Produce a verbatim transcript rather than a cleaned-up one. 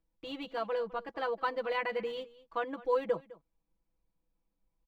டிவிக்கு அவ்வளவு பக்கத்துல உட்கார்ந்து விளையாடாதடி, கண்ணு போயிடும்.